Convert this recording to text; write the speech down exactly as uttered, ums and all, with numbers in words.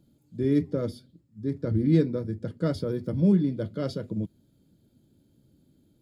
de estas, de estas viviendas, de estas casas, de estas muy lindas casas, como